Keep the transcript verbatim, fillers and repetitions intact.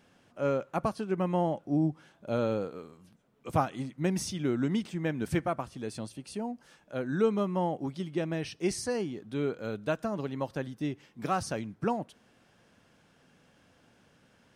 Euh, à partir du moment où... Euh, Enfin, même si le, le mythe lui-même ne fait pas partie de la science-fiction, euh, le moment où Gilgamesh essaye de, euh, d'atteindre l'immortalité grâce à une plante,